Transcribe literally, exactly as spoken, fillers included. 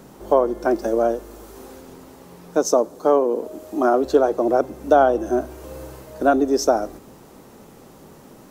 พ่อที่ตั้งใจไว้ถ้าสอบเข้ามหาวิทยาลัยของรัฐได้นะฮะคณะนิติศาสตร์